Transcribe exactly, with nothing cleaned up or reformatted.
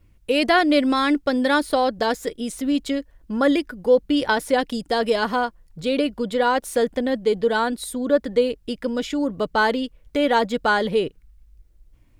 एह्‌दा निर्माण पंदरां सौ दस ईस्वी च मलिक गोपी आसेआ कीता गेआ हा, जेह्‌ड़े गुजरात सल्तनत दे दुरान सूरत दे इक मश्हूर बपारी ते राज्यपाल हे।